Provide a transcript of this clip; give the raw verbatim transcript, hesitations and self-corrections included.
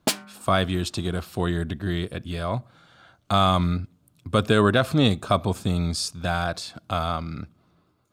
five years to get a four-year degree at Yale. Um, but there were definitely a couple things that um,